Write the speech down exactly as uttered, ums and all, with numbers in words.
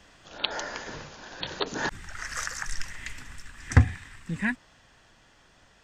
你看。